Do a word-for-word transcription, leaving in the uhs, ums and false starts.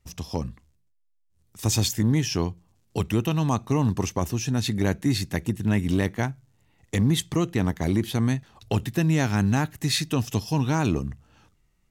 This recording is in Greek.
φτωχών. Θα σας θυμίσω ότι όταν ο Μακρόν προσπαθούσε να συγκρατήσει τα κίτρινα γυλαίκα, εμείς πρώτοι ανακαλύψαμε ότι ήταν η αγανάκτηση των φτωχών Γάλλων,